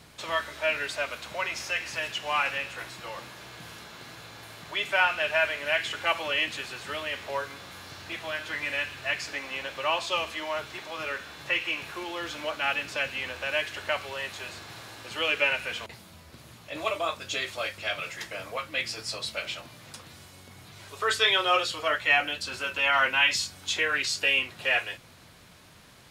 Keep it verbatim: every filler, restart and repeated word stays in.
Most of our competitors have a twenty-six inch wide entrance door. We found that having an extra couple of inches is really important. People entering and exiting the unit, but also if you want people that are taking coolers and whatnot inside the unit, that extra couple of inches is really beneficial. And what about the J-Flight cabinetry, Ben? What makes it so special? The first thing you'll notice with our cabinets is that they are a nice cherry stained cabinet.